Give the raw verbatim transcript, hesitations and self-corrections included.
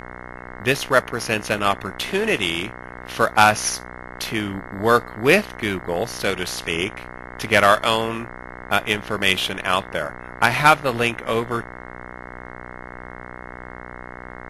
this represents an opportunity for us to work with Google, so to speak, to get our own uh, information out there. I have the link over